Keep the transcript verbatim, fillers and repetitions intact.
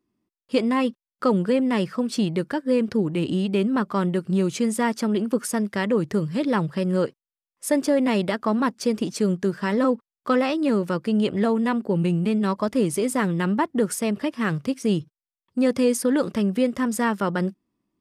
Hiện nay, cổng game này không chỉ được các game thủ để ý đến mà còn được nhiều chuyên gia trong lĩnh vực săn cá đổi thưởng hết lòng khen ngợi. Sân chơi này đã có mặt trên thị trường từ khá lâu, có lẽ nhờ vào kinh nghiệm lâu năm của mình nên nó có thể dễ dàng nắm bắt được xem khách hàng thích gì. Nhờ thế số lượng thành viên tham gia vào bắn